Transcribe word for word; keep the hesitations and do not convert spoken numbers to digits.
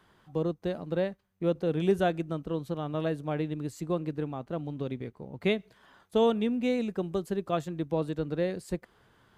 ಬರುತ್ತೆ, ಅಂದರೆ ಇವತ್ತು ರಿಲೀಸ್ ಆಗಿದ್ದ ನಂತರ ಒಂದು ಸಲ ಅನಲೈಸ್ ಮಾಡಿ ನಿಮಗೆ ಸಿಗೋಂಗಿದ್ರೆ ಮಾತ್ರ ಮುಂದುವರಿಬೇಕು. ಓಕೆ, ಸೊ ನಿಮಗೆ ಇಲ್ಲಿ ಕಂಪಲ್ಸರಿ ಕಾಷನ್ ಡಿಪಾಸಿಟ್ ಅಂದರೆ ಸೆಕ್